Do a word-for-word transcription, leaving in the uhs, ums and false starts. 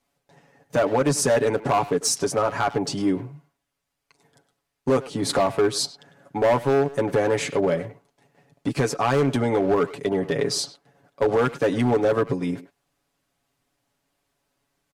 that what is said in the prophets does not happen to you. Look, you scoffers, marvel and vanish away, because I am doing a work in your days, a work that you will never believe.